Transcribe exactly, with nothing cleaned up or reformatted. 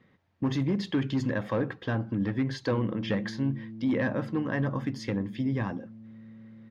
Motiviert durch diesen Erfolg planten Livingstone und Jackson die Eröffnung einer offiziellen Filiale.